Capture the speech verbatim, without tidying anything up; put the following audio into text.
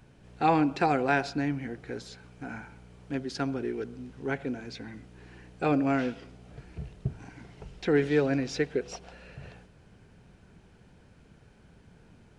I won't tell her last name here because uh, maybe somebody would recognize her. And I wouldn't want her to reveal any secrets.